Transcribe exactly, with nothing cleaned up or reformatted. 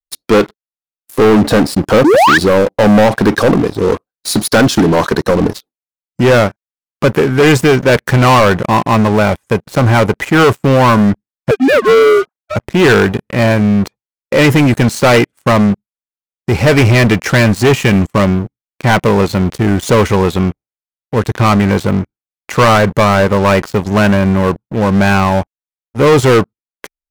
but for all intents and purposes are, are market economies, or substantially market economies. Yeah, but the, there's the, that canard on, on the left, that somehow the pure form has never appeared, and anything you can cite from the heavy-handed transition from capitalism to socialism or to communism tried by the likes of Lenin or, or Mao, those are